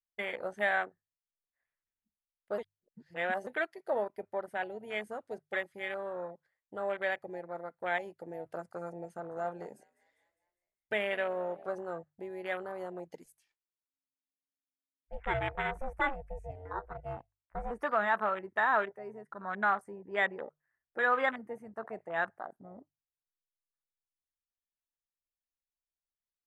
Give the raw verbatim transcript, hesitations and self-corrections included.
Eh, o sea, pues, me basa creo que como que por salud y eso, pues, prefiero no volver a comer barbacoa y comer otras cosas más saludables. Pero, pues no, viviría una vida muy triste. Híjole, pero eso está difícil, ¿no? Porque pues, es tu comida favorita, ahorita dices como, no, sí, diario. Pero obviamente siento que te hartas, ¿no?